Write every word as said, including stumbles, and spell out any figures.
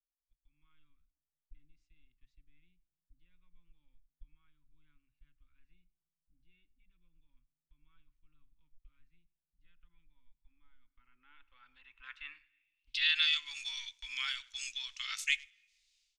ko maayo nenise to Sibérie jeegoɓo ngo ko maayo Huyang he to Asie jeeɗiɗoɓo ngo ko maayo Fleuve Ob to Asie jeetoɓo ngo ko maayo Parana to Amérique latine jeenayoɓo ngo ko maayo Congo to Afrique